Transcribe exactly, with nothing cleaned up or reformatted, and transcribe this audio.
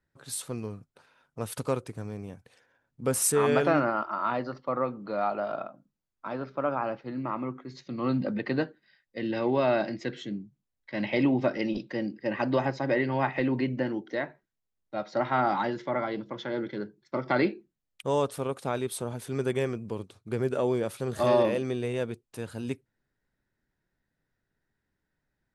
كريستوفر نولان. انا افتكرت كمان يعني. بس عامة ال... انا عايز اتفرج على عايز اتفرج على فيلم عمله كريستوفر نولان قبل كده، اللي هو انسبشن. كان حلو ف... يعني كان كان حد واحد صاحبي قال لي ان هو حلو جدا وبتاع. فبصراحة عايز اتفرج عليه، ما اتفرجتش عليه قبل كده، اتفرجت عليه. اه اتفرجت عليه بصراحة. الفيلم ده جامد برضه، جامد قوي. افلام الخيال اه العلمي اللي هي بتخليك